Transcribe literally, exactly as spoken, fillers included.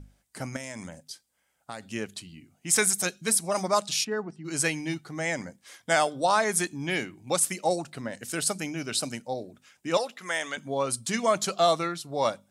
commandment I give to you. He says, it's a, this, what I'm about to share with you is a new commandment. Now, why is it new? What's the old command? If there's something new, there's something old. The old commandment was do unto others what?